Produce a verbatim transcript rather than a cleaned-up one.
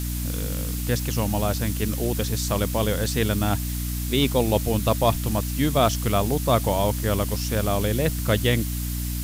Keskisuomalaisenkin uutisissa oli paljon esillä nämä viikonlopun tapahtumat Jyväskylän Lutako-aukiolla, kun siellä oli Letka Jen-